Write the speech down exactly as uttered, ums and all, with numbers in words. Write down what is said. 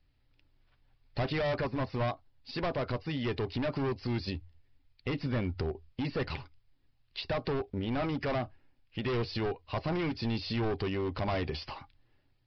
滝川一益は柴田勝家と気脈を通じ、越前と伊勢から、北と南から秀吉を挟み撃ちにしようという構えでした。